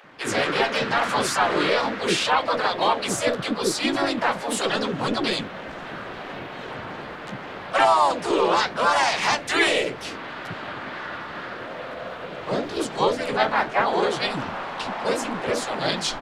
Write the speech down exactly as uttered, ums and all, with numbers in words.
Seria tentar forçar o erro, puxar o contra-golpe sempre que possível e tá funcionando muito bem. Pronto! Agora é hat-trick! Quantos gols ele vai marcar hoje, hein? Que coisa impressionante!